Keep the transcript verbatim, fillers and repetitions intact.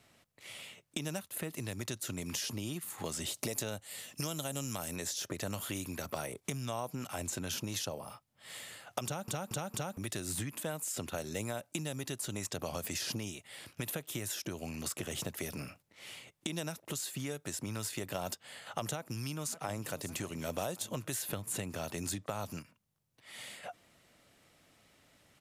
In der Nacht fällt in der Mitte zunehmend Schnee, Vorsicht Glätte, nur an Rhein und Main ist später noch Regen dabei, im Norden einzelne Schneeschauer. Am Tag, Tag, Tag, Tag, Mitte südwärts, zum Teil länger, in der Mitte zunächst aber häufig Schnee. Mit Verkehrsstörungen muss gerechnet werden. In der Nacht plus vier bis minus vier Grad, am Tag minus ein Grad im Thüringer Wald und bis vierzehn Grad in Südbaden.